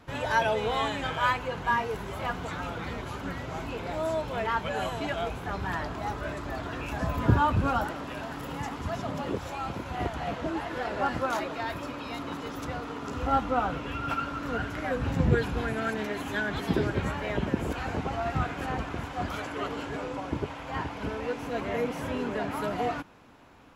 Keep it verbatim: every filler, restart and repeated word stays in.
I don't want him out here by himself for people to get over out here killed with somebody. My brother. My brother. My brother. What's going on in this town? Just to understand this. It looks like they've seen them, so